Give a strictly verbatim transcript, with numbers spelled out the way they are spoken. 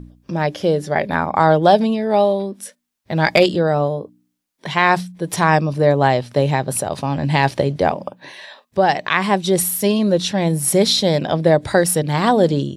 my kids right now. Our eleven-year-old and our eight-year-old, half the time of their life, they have a cell phone and half they don't. But I have just seen the transition of their personality